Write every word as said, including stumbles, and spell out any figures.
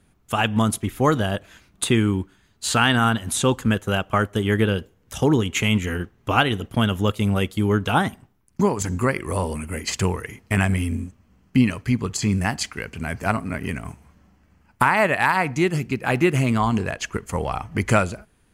five months before that to sign on and so commit to that part that you're going to totally change your body to the point of looking like you were dying. Well, it was a great role and a great story. And I mean, you know, people had seen that script, and I, I don't know, you know, I had, I did get, I did hang on to that script for a while because